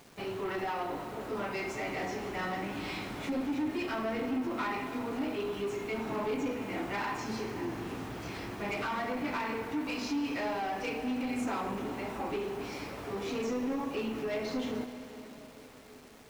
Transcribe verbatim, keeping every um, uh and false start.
করে দাও, তোমার ওয়েবসাইট আছে কিনা, মানে সত্যি সত্যি আমাদের কিন্তু আরেকটু বলে এগিয়ে যেতে হবে যেখানে আমরা আছি সেখান থেকে, মানে আমাদেরকে আরেকটু বেশি টেকনিক্যালি সাউন্ড হতে হবে। তো সেই জন্য এই প্রয়াসটা